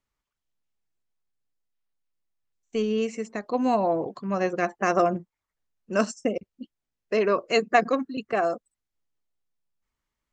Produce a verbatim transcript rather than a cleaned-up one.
Sí, sí está como como desgastadón, no sé, pero está complicado.